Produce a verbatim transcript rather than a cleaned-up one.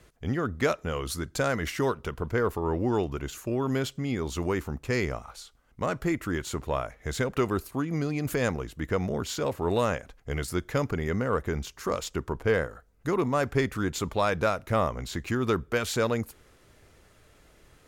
And your gut knows that time is short to prepare for a world that is four missed meals away from chaos. My Patriot Supply has helped over three million families become more self-reliant and is the company Americans trust to prepare. Go to my patriot supply dot com and secure their best-selling th-